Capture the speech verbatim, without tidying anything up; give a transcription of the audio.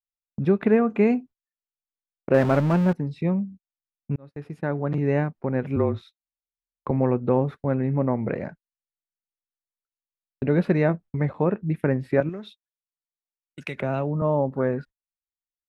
Yo creo que para llamar más la atención, no sé si sea buena idea ponerlos como los dos con el mismo nombre ya. Creo que sería mejor diferenciarlos y que cada uno pues